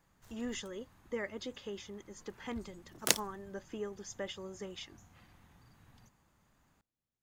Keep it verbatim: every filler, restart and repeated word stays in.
Usually, their education is dependent upon the field of specialization.